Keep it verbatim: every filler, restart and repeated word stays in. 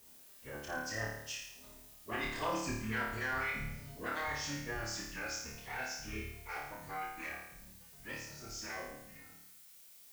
Get that edge. When it comes to beer pairing, we're actually going to suggest the Cascade Apricot Beer. This is a sour beer.